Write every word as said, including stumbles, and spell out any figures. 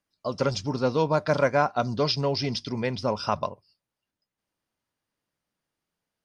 El transbordador va carregar amb dos nous instruments del Hubble.